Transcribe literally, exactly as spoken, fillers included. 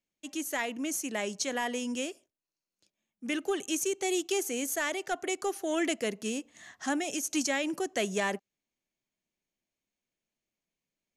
की साइड में सिलाई चला लेंगे। बिल्कुल इसी तरीके से सारे कपड़े को फोल्ड करके हमें इस डिजाइन को तैयार